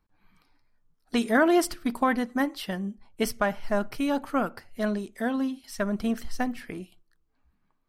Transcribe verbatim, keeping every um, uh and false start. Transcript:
The earliest recorded mention is by Helkiah Crooke in the early seventeenth century.